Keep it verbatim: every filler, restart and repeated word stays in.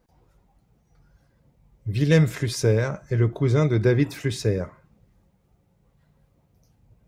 Wilhelm Flüsser est le cousin de David Flusser.